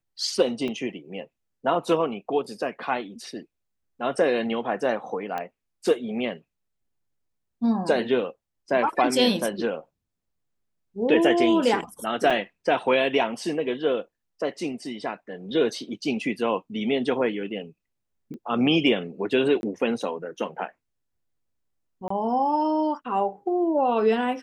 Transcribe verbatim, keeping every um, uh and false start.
渗进去里面，然后最后你锅子再开一次，然后再牛排再回来这一面，嗯，再热，再翻面再热，哦、对，再煎一次，然后再再回来两次，那个热再静置一下，等热气一进去之后，里面就会有点啊 medium， 我觉得是五分熟的状态。哦，好酷哦！原来